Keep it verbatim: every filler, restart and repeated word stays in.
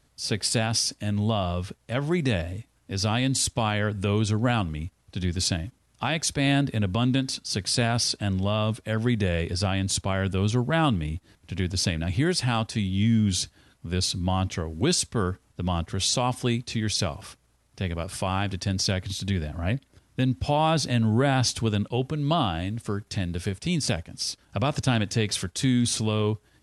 success, and love every day as I inspire those around me to do the same. I expand in abundance, success, and love every day as I inspire those around me to do the same. Now, here's how to use this mantra. Whisper the mantra softly to yourself. Take about five to ten seconds to do that, right? Then pause and rest with an open mind for ten to fifteen seconds, about the time it takes for two slow,